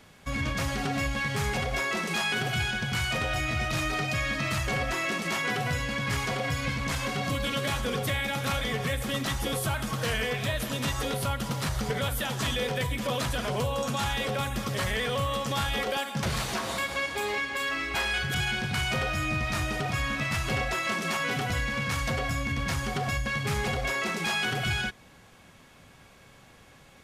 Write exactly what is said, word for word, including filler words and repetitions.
Oh my God, hey, oh my God.